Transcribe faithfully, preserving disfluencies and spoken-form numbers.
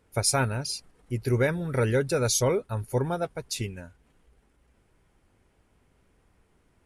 Façanes hi trobem un rellotge de sol en forma de petxina.